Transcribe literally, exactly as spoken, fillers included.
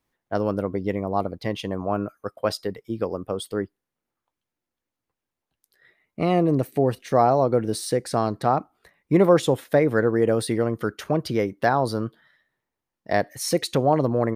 Another one that'll be getting a lot of attention, and one requested eagle in post three. And in the fourth trial, I'll go to the six on top. Universal favorite, Ariadosa Yearling, for twenty-eight thousand dollars at six to one in the morning